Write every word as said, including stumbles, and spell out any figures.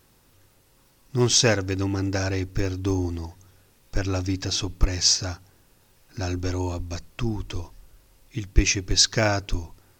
Non serve domandare perdono per la vita soppressa, l'albero abbattuto, il pesce pescato,